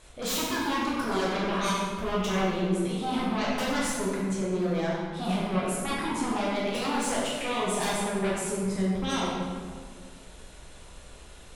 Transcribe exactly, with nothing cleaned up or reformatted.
It should be logical on behalf of Paul Jones that he had not ever spoken to Amelia. He had not spoken to her in any such phrase as her words seem to imply.